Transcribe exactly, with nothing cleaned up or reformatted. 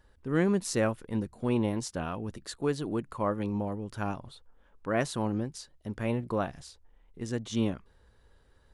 The room itself in the Queen Anne style, with exquisite wood carving, marble tiles, brass ornaments, and painted glass, is a gem.